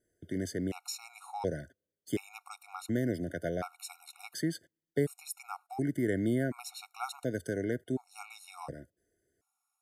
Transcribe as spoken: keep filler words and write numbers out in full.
ότι είναι σε μια ξένη χώρα και είναι προετοιμασμένος να καταλάβει ξένες λέξεις, πέφτει στην απόλυτη ηρεμία μέσα σε κλάσματα δευτερολέπτου για λίγη ώρα.